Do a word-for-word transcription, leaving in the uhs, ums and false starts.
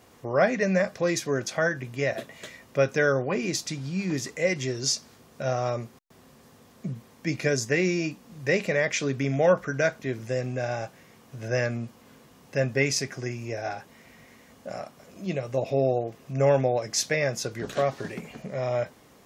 right in that place where it's hard to get. But there are ways to use edges um, because they they can actually be more productive than uh, than than basically uh, uh, you know, the whole normal expanse of your property. Uh,